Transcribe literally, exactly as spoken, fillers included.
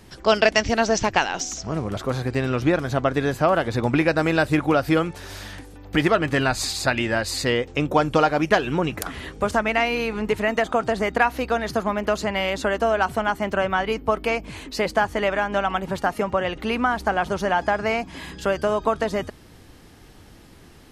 con retenciones destacadas. Bueno, pues las cosas que tienen los viernes a partir de esta hora, que se complica también la circulación, principalmente en las salidas. Eh, en cuanto a la capital, Mónica. Pues también hay diferentes cortes de tráfico en estos momentos, en, eh, sobre todo en la zona centro de Madrid, porque se está celebrando la manifestación por el clima hasta las dos de la tarde, sobre todo cortes de tráfico